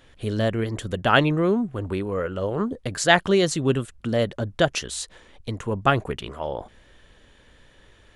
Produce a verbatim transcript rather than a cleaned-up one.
He led her into the dining room when we were alone, exactly as he would have led a duchess into a banqueting hall.